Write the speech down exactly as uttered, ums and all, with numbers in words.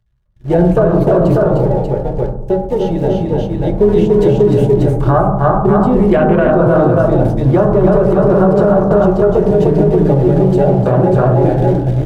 यांचा सत्यशील एकोणीसशे छत्तीस स्थान त्यागराज या त्यांच्या